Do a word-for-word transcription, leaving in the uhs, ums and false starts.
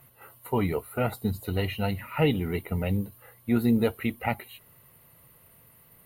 For your first installation, I highly recommend using their prepackaged